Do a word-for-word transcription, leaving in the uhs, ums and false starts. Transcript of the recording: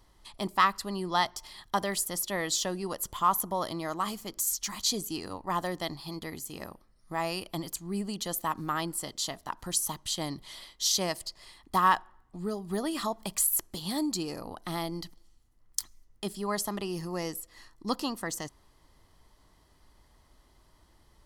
In fact, when you let other sisters show you what's possible in your life, it stretches you rather than hinders you, right? And it's really just that mindset shift, that perception shift that will really help expand you. And if you are somebody who is looking for sisters,